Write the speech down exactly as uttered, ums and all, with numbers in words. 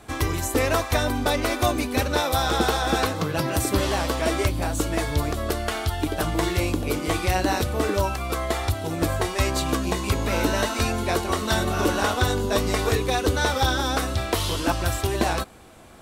Turistero Camba, llegó mi carnaval. Por la plazuela Callejas me voy y tambulengue llegué a la Colón. Con mi fumechi y mi peladinga tronando la banda, llegó el carnaval. Por la plazuela